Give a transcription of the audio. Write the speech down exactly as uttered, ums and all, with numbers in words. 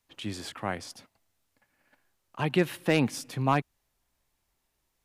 Jesus Christ. I give thanks to my